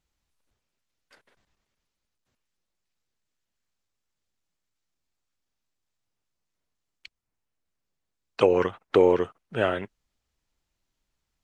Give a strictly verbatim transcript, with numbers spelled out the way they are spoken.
Doğru, doğru. Yani